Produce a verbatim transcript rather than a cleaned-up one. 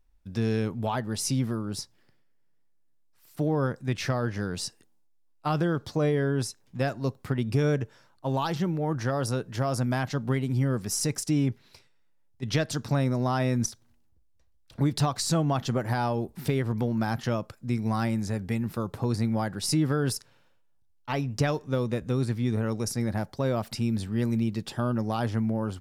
the wide receivers for the Chargers. Other players that look pretty good. Elijah Moore draws a, draws a matchup rating here of a sixty. The Jets are playing the Lions. We've talked so much about how favorable matchup the Lions have been for opposing wide receivers. I doubt, though, that those of you that are listening that have playoff teams really need to turn Elijah Moore's